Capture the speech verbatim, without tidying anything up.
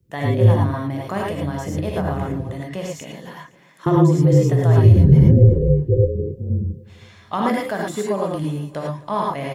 tai elämäämme kaikenlaisen epävarmuuden keskellä, halusimme sitä tai emme. Amerikan psykologiliitto A P